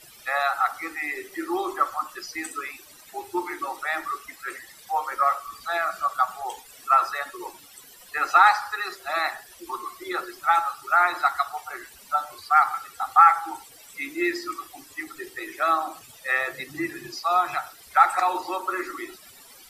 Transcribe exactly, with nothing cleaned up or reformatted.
é, aquele dilúvio acontecido em outubro e novembro, que prejudicou o melhor processo, acabou trazendo desastres, né, em rodovias, estradas rurais, acabou prejudicando o safra de tabaco, início do cultivo de feijão, é, de milho e de soja, já causou prejuízo.